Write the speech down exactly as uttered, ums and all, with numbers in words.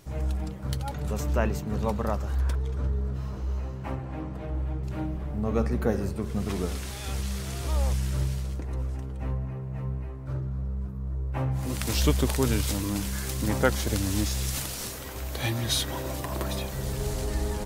Достались мне два брата. Много отвлекайтесь друг на друга. Ну что ты ходишь за мной? Не так все время вместе. Дай мне самому попасть.